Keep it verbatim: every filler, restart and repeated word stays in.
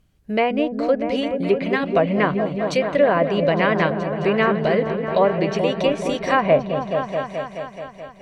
मैंने खुद भी लिखना पढ़ना, चित्र आदि बनाना बिना बल्ब और बिजली के सीखा है।